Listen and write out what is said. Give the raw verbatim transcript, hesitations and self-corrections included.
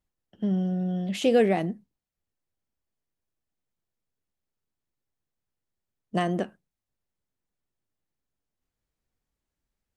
嗯，是一个人，男的。